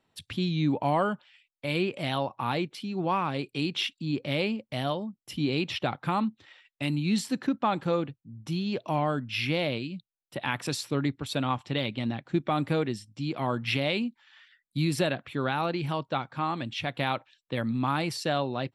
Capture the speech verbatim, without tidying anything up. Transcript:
It's P U R A L I T Y H E A L T H dot com, and use the coupon code D R J to access thirty percent off today. Again, that coupon code is D R J. Use that at Purality Health dot com and check out their MyCell Lipo